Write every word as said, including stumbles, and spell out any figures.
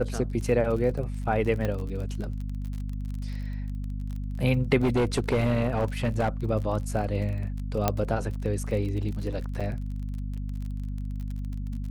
सबसे पीछे रहोगे तो फायदे में रहोगे। मतलब हिंट भी दे चुके हैं, ऑप्शंस आपके पास बहुत सारे हैं, तो आप बता सकते हो इसका इजीली, मुझे लगता है।